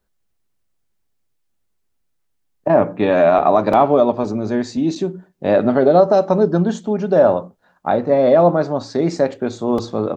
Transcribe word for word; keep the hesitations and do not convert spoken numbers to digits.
É, porque ela grava ela fazendo exercício. É, na verdade, ela tá, tá dentro do estúdio dela. Aí tem ela mais umas seis, sete pessoas fa-